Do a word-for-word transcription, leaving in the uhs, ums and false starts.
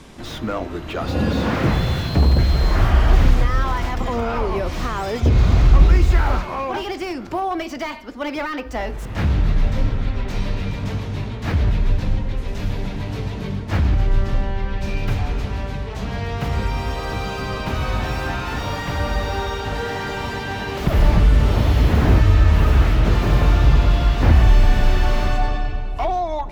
Smell the justice. Now I have all your powers. Alicia! What are you going to do? Bore me to death with one of your anecdotes?